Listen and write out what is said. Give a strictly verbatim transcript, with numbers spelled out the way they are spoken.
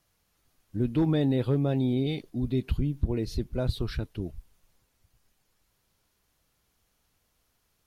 Le domaine est remanié ou détruit pour laisser place au château.